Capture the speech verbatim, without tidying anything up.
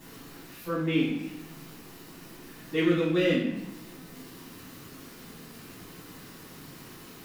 for me. They were the wind